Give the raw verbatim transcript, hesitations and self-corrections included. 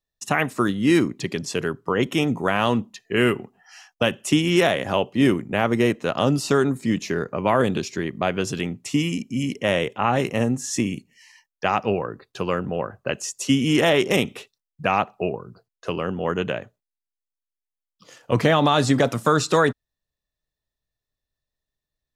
It's time for you to consider breaking ground too. Let T E A help you navigate the uncertain future of our industry by visiting T E A Inc dot org to learn more. That's T E A Inc dot org to learn more today. Okay, Almaz, you've got the first story.